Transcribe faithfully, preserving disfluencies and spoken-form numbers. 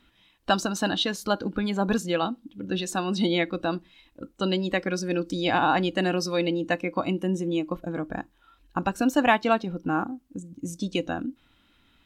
Tam jsem se na šest let úplně zabrzdila, protože samozřejmě jako tam to není tak rozvinutý a ani ten rozvoj není tak jako intenzivní jako v Evropě. A pak jsem se vrátila těhotná s, s dítětem